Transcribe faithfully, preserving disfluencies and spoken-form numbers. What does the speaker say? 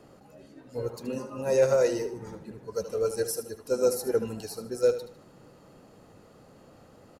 Mu butumwa yahaye uru rubyiruko, Gatabazi yarusabye kutazasubira mu ngeso mbi zatuma